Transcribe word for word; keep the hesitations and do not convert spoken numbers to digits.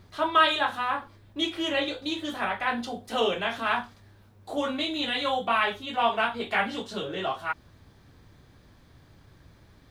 ทำไมล่ะคะนี่คือนี่คือสถานการณ์ฉุกเฉินนะคะคุณไม่มีนโยบายที่รองรับเหตุการณ์ที่ฉุกเฉินเลยเหรอคะ